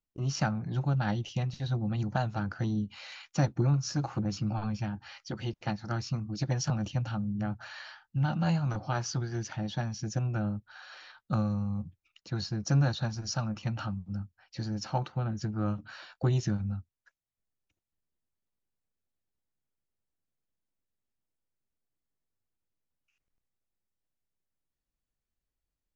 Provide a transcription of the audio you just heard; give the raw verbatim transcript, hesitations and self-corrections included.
你想，如果哪一天就是我们有办法可以在不用吃苦的情况下就可以感受到幸福，就跟上了天堂一样，那那样的话，是不是才算是真的，嗯、就是真的算是上了天堂呢？就是超脱了这个规则呢？